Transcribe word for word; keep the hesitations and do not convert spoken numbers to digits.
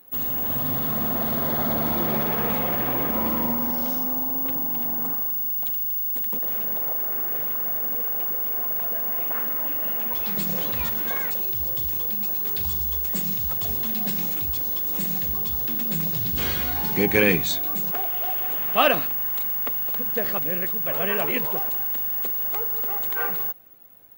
¿Qué queréis? ¡Para! Déjame recuperar el aliento.